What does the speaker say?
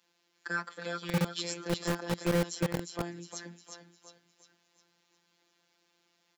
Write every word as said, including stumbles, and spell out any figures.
Как влияет частота оперативной памяти?